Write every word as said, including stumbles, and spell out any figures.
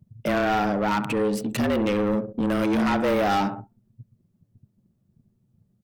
era Raptors. You kind of knew, you know, you have a uh,